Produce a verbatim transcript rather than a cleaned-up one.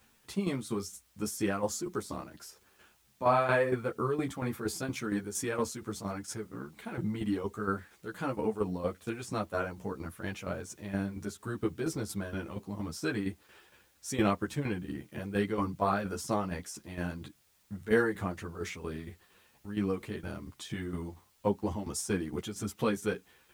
teams was the Seattle Supersonics. By the early twenty-first century, the Seattle Supersonics are kind of mediocre. They're kind of overlooked. They're just not that important a franchise. And this group of businessmen in Oklahoma City see an opportunity, and they go and buy the Sonics and very controversially relocate them to Oklahoma City, which is this place that